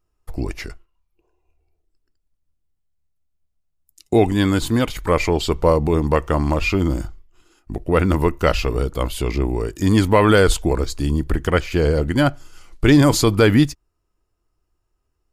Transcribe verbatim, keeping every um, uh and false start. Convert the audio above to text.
в клочья. Огненный смерч прошелся по обоим бокам машины, буквально выкашивая там все живое, и, не сбавляя скорости и не прекращая огня, принялся давить